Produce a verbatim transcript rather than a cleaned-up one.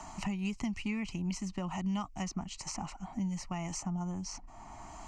Of her youth and purity, Missus Bell had not as much to suffer in this way as some others.